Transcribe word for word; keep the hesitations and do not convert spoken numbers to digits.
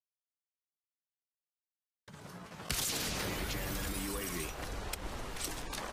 Jam enemy U A V.